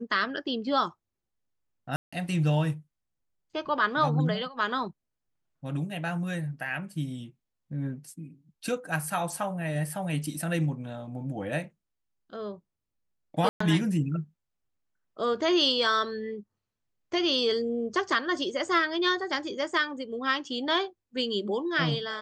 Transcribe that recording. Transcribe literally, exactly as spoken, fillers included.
tám đã tìm chưa? À, em tìm rồi. Thế có bắn không? Hôm đấy nó có bắn không? Và đúng ngày ba mươi tháng tám thì ừ, trước à sau sau ngày sau ngày chị sang đây một một buổi đấy. Ừ. Quá lý còn gì nữa. Ừ thế thì um, thế thì chắc chắn là chị sẽ sang ấy nhá, chắc chắn chị sẽ sang dịp mùng hai tháng chín đấy. Vì nghỉ bốn ngày ừ. là